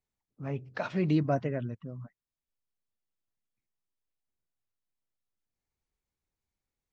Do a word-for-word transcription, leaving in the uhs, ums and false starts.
भाई काफी डीप बातें कर लेते हो भाई।